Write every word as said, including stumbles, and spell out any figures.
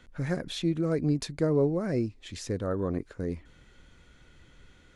"Perhaps you'd like me to go away," she said ironically.